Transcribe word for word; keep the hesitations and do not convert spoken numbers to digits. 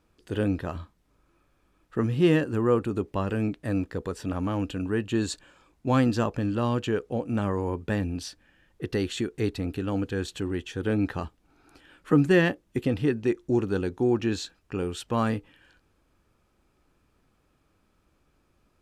Trungka. From here, the road to the Parung and Kapatsana mountain ridges winds up in larger or narrower bends. It takes you eighteen kilometers to reach Trungka. From there, you can hit the Urdala Gorges close by,